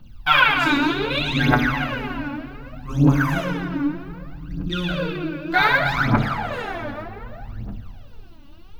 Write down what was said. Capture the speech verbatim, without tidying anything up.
อาชีพนี้นะรู้ไหมยุ่งการทำ